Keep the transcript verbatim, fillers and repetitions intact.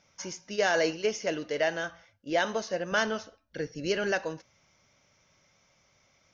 asistía a la iglesia luterana y ambos hermanos recibieron la confesión.